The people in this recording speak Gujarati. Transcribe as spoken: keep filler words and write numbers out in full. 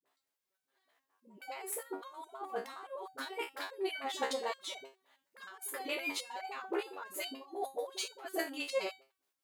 કેન્સરનો વધારો અને નિરાશાજનક છે, ખાસ કરીને જ્યારે આપણી પાસે બહુ ઓછી પસંદગી છે.